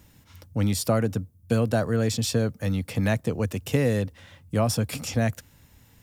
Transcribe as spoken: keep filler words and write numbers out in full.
when you started to build that relationship and you connect it with the kid, you also can connect